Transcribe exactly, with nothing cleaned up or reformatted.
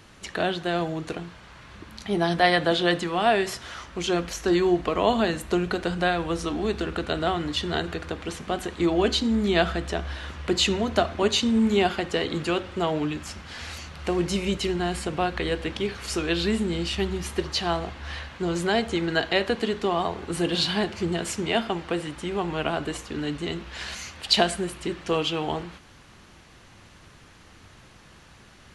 каждое утро. Иногда я даже одеваюсь, уже встаю у порога, и только тогда его зову, и только тогда он начинает как-то просыпаться. И очень нехотя, почему-то очень нехотя идет на улицу. Это удивительная собака, я таких в своей жизни еще не встречала. Но знаете, именно этот ритуал заряжает меня смехом, позитивом и радостью на день. В частности, тоже он.